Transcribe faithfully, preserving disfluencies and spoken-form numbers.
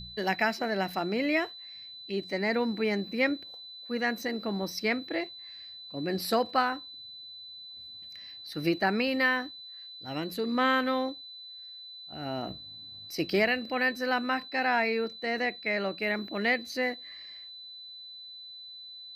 la casa de la familia y tener un buen tiempo. Cuídense como siempre. Comen sopa, su vitamina, lavan sus manos. Uh, si quieren ponerse la máscara, hay ustedes que lo quieren ponerse.